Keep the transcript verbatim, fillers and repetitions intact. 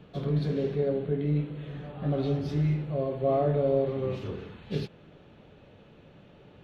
सभी से लेके ओपीडी, इमरजेंसी और वार्ड और